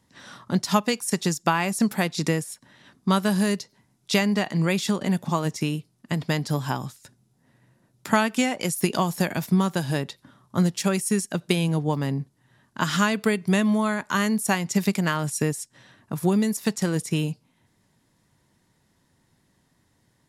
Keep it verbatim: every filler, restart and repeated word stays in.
on topics such as bias and prejudice, motherhood, gender and racial inequality, and mental health. Pragya is the author of Motherhood on the Choices of Being a Woman, a hybrid memoir and scientific analysis of women's fertility